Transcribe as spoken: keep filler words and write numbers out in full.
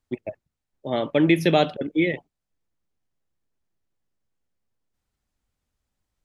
हाँ, पंडित से बात कर लिए।